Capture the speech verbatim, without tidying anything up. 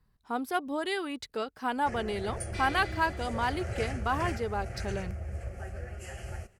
हमसब भोरे उठि कऽ खाना बनेलहुँ, खाना खा कऽ मालिककेँ बाहर जयबाक छलनि।